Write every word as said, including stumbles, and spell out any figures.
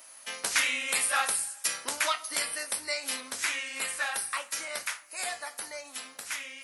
Jesus. What is his name? Jesus. I can't hear that name.